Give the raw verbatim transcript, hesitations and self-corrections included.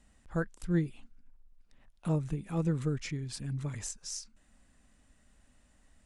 Part three of the Other Virtues and Vices.